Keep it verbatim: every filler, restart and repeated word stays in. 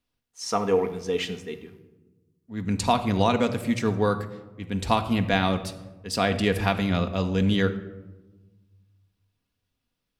some of the organizations, they do. We've been talking a lot about the future of work. We've been talking about this idea of having a, a linear